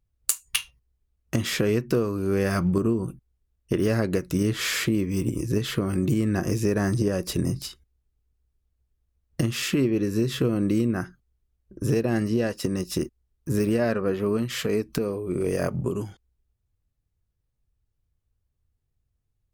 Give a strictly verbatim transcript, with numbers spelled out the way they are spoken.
Enshoho eyetooreirwe ya buru eri ahagati y'enshoho ibiri z'eshondiina ez'erangi ya kinekye. Enshoho ibiri z'eshondiina z'erangi ya kinekye ziri aha rubaju rw'enshoho eyetooreirwe ya buru.